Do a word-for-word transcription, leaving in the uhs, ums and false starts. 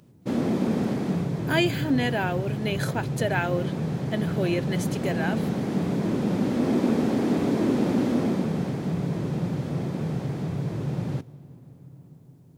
Ai hanner awr neu chwarter awr yn hwyr nes ti gyrraedd?